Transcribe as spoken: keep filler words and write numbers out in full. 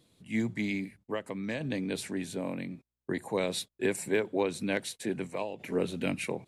you be recommending this rezoning request if it was next to developed residential